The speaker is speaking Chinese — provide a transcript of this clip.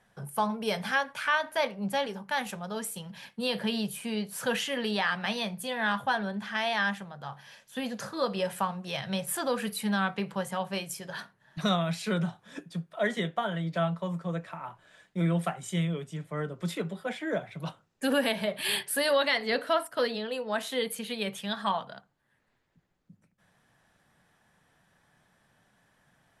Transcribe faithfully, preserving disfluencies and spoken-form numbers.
很方便，它它在你在里头干什么都行，你也可以去测视力呀、买眼镜啊、换轮胎呀什么的，所以就特别方便，每次都是去那儿被迫消费去的。啊，是的，就而且办了一张 Costco 的卡，又有返现又有积分儿的，不去也不合适啊，是吧？对，所以我感觉 Costco 的盈利模式其实也挺好的。